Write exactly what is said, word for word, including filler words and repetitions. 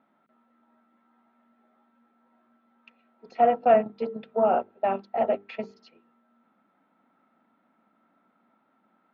The telephone didn't work without electricity.